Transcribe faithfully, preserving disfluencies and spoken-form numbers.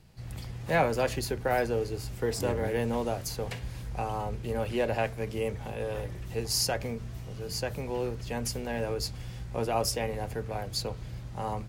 Yeah, I was actually surprised that was his first ever. I didn't know that. So, um, you know, he had a heck of a game. Uh, his second was his second goal with Jensen there. That was that was an outstanding effort by him. So, um,